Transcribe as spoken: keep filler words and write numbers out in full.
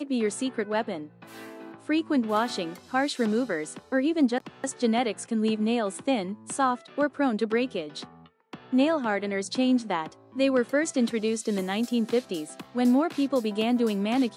be your secret weapon. Frequent washing, harsh removers, or even just genetics can leave nails thin, soft, or prone to breakage. Nail hardeners changed that. They were first introduced in the nineteen fifties, when more people began doing manicures